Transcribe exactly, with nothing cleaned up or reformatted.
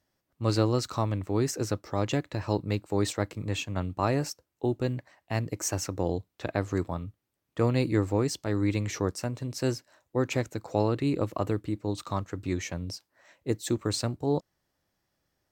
Mozilla's Common Voice is a project to help make voice recognition unbiased, open, and accessible to everyone. Donate your voice by reading short sentences or check the quality of other people's contributions. It's super simple